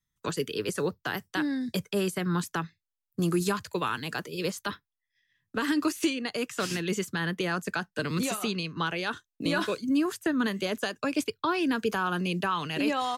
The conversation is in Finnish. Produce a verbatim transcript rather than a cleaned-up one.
positiivisuutta, että mm. et ei semmoista niin kuin jatkuvaa negatiivista. Vähän kuin siinä Ex-onnellisissa, mä en tiedä, ootko sä kattonut, mutta Joo. se Sini Maria. Niin kuin, just semmoinen, tiedätkö, että oikeasti aina pitää olla niin downeri. Joo.